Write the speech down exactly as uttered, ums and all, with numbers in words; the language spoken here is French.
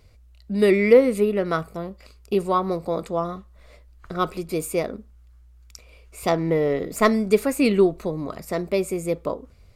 me lever le matin et voir mon comptoir rempli de vaisselle. Ça me, ça me, des fois, c'est lourd pour moi. Ça me pèse les épaules.